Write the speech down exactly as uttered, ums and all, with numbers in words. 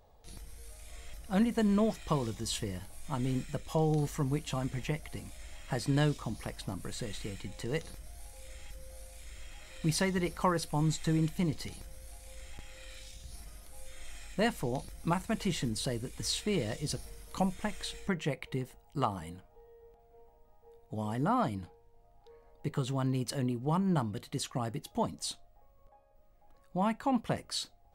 Only the north pole of the sphere, I mean the pole from which I'm projecting, has no complex number associated to it. We say that it corresponds to infinity. Therefore, mathematicians say that the sphere is a complex projective line. Why line? Because one needs only one number to describe its points. Why complex?